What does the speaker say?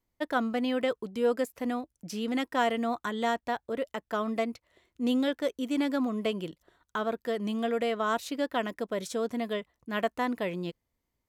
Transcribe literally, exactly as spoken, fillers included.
കമ്പനിയുടെ ഉദ്യോഗസ്ഥനോ ജീവനക്കാരനോ അല്ലാത്ത ഒരു അക്കൗണ്ടന്റ് നിങ്ങൾക്ക് ഇതിനകം ഉണ്ടെങ്കിൽ, അവർക്ക് നിങ്ങളുടെ വാർഷിക കണക്ക് പരിശോധനകൾ നടത്താൻ കഴിഞ്ഞേക്കും.